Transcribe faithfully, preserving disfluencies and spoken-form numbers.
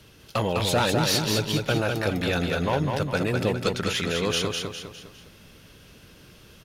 Amb els anys, l'equip ha anat canviant de nom depenent del patrocinador sector.